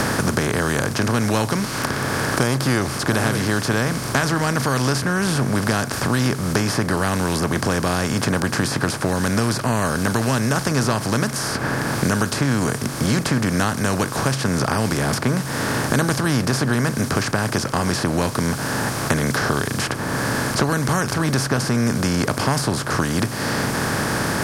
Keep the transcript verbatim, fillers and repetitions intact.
in the Bay Area. Gentlemen, welcome. Thank you. It's good to have you here today. As a reminder for our listeners, we've got three basic ground rules that we play by each and every Truth Seekers Forum, and those are, number one, nothing is off limits. Number two, you two do not know what questions I will be asking. And number three, disagreement and pushback is obviously welcome and encouraged. So we're in part three discussing the Apostles' Creed.